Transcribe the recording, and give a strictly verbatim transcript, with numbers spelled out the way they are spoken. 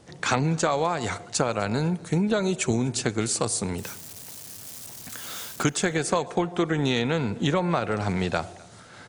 강자와 약자라는 굉장히 좋은 책을 썼습니다. 그 책에서 폴 또르니에는 이런 말을 합니다.